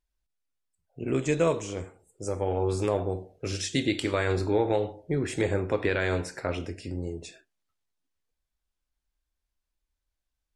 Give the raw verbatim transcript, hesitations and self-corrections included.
Ludzie dobrzy! Zawołał znowu, życzliwie kiwając głową i uśmiechem popierając każde kiwnięcie.